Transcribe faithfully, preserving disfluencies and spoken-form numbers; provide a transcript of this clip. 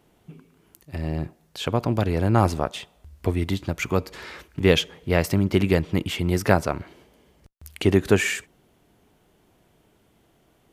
E, trzeba tą barierę nazwać. Powiedzieć na przykład, wiesz, ja jestem inteligentny i się nie zgadzam. Kiedy ktoś